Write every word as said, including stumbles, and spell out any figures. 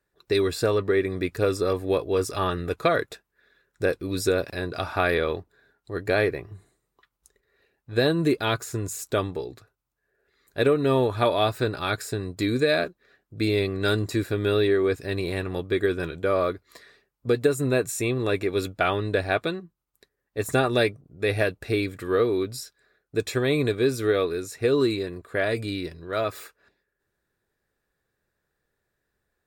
They were celebrating because of what was on the cart that Uzzah and Ahio were guiding. Then the oxen stumbled. I don't know how often oxen do that, being none too familiar with any animal bigger than a dog, but doesn't that seem like it was bound to happen? It's not like they had paved roads. The terrain of Israel is hilly and craggy and rough.